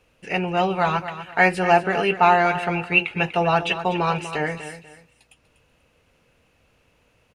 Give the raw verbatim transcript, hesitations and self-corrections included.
and Will Rock are deliberately borrowed from Greek mythological monsters.